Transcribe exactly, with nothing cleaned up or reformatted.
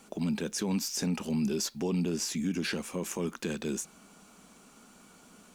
Dokumentationszentrum des Bundes jüdischer Verfolgter des